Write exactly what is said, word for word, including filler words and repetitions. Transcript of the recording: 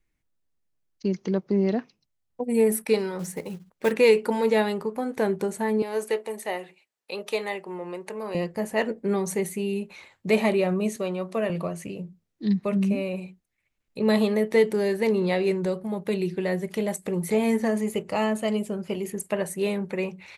si él te lo pidiera. Y es que no sé, porque como ya vengo con tantos años de pensar en que en algún momento me voy a casar, no sé si dejaría mi sueño por algo así, Ujú. porque imagínate tú desde niña viendo como películas de que las princesas y se casan y son felices para siempre.